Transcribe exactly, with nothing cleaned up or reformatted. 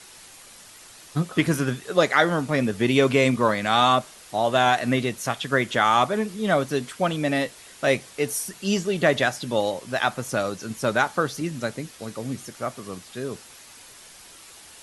Okay. Because of the, like, I remember playing the video game growing up, all that, and they did such a great job. And, you know, it's a twenty minute, like, it's easily digestible, the episodes. And so that first season's, I think, like, only six episodes, too.